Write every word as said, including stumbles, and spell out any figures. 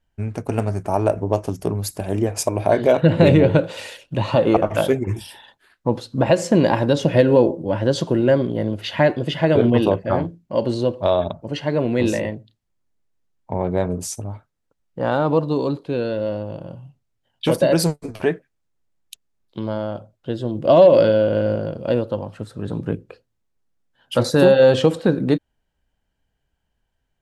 ان انت كل ما تتعلق ببطل تقول مستحيل يحصل له حاجة ويموت. ايوه، ده حقيقة فعلا. حرفيا. هو بس- بحس ان احداثه حلوه واحداثه كلها يعني مفيش حاجه مفيش حاجه غير ممله، متوقعة. فاهم؟ اه بالظبط، اه. مفيش حاجه ممله بس يعني. هو جامد الصراحة. يعني انا برضو قلت آه، هو شفت تق- بريزون بريك؟ ما بريزون اه آه، ايوه طبعا شفت بريزون بريك. بس شفته. آه، شفت جيت